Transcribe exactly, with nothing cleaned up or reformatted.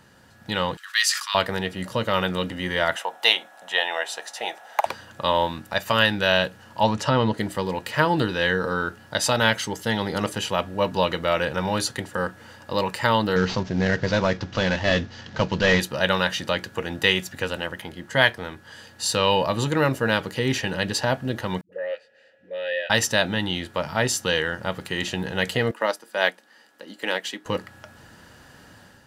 you know, your basic clock, and then if you click on it, it'll give you the actual date, January sixteenth. Um, I find that all the time I'm looking for a little calendar there, or I saw an actual thing on the Unofficial App weblog about it, and I'm always looking for a little calendar or something there, because I like to plan ahead a couple days, but I don't actually like to put in dates because I never can keep track of them. So I was looking around for an application. I just happened to come across my uh, iStat Menus by iSlayer application, and I came across the fact that you can actually put